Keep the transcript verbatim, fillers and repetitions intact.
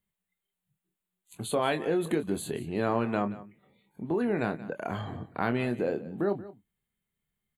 So I, it was good to see, you know, and um, believe it or not, uh, I mean, the real